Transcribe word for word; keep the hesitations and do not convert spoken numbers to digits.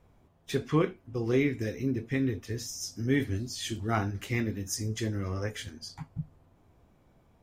Chaput believed that independentist movements should run candidates in general elections.